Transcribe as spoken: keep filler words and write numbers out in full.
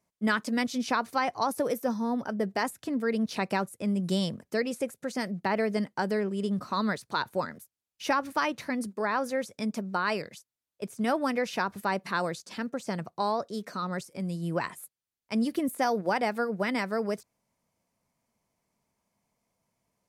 Not to mention, Shopify also is the home of the best converting checkouts in the game, thirty-six percent better than other leading commerce platforms. Shopify turns browsers into buyers. It's no wonder Shopify powers ten percent of all e-commerce in the U S. And you can sell whatever, whenever with